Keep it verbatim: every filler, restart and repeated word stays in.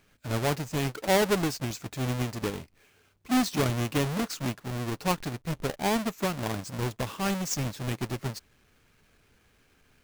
And I want to thank all the listeners for tuning in today. Please join me again next week when we will talk to the people on the front lines and those behind the scenes who make a difference.